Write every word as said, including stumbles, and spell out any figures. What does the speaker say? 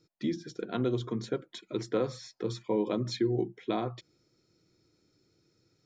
Dies ist ein anderes Konzept als das, das Frau Randzio-Plath